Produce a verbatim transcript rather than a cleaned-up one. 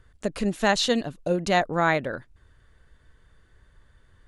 The Confession of Odette Ryder.